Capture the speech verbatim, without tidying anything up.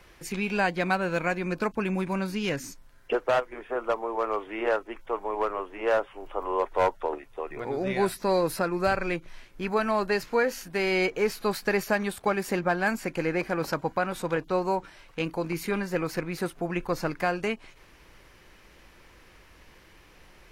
Recibir la llamada de Radio Metrópoli. Muy buenos días. ¿Qué tal, Griselda? Muy buenos días. Víctor, muy buenos días. Un saludo a todo tu auditorio. Buenos Un días. gusto saludarle. Y bueno, después de estos tres años, ¿cuál es el balance que le deja a los zapopanos, sobre todo en condiciones de los servicios públicos, alcalde?